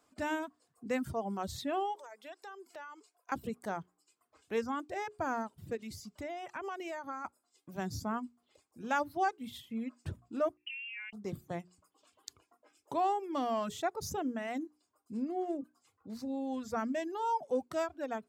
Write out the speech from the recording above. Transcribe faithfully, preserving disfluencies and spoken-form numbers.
d'information Radio Tam Tam Africa, présenté par Félicité Amaniara Vincent, la voix du Sud, l'opinion des faits. Comme euh, chaque semaine, nous vous amenons au cœur de la